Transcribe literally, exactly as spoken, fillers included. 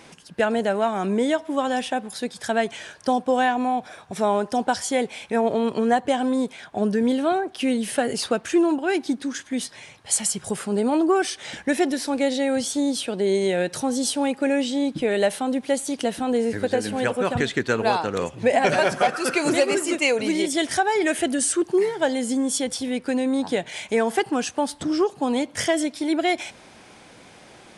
qui permet d'avoir un meilleur pouvoir d'achat pour ceux qui travaillent temporairement, enfin en temps partiel. Et on, on a permis en deux mille vingt qu'ils soient plus nombreux et qu'ils touchent plus. Ben ça, c'est profondément de gauche. Le fait de s'engager aussi sur des euh, transitions écologiques, euh, la fin du plastique, la fin des exploitations hydrocarbures. Qu'est-ce qui est à droite alors? Mais, euh, pas tout ce que vous avez vous, cité, Olivier. Vous disiez le travail, le fait de soutenir les initiatives économiques. Et en fait, moi, je pense toujours qu'on est très équilibré.